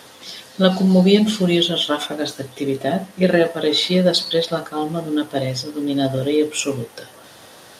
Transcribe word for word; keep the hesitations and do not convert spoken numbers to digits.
La commovien furioses ràfegues d'activitat i reapareixia després la calma d'una peresa dominadora i absoluta.